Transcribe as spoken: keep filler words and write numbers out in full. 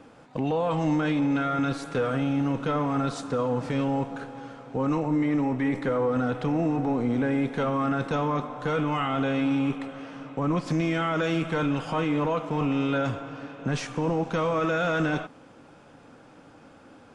اللهم إنا نستعينك ونستغفرك ونؤمن بك ونتوب إليك ونتوكل عليك ونثني عليك الخير كله نشكرك ولا نكفرك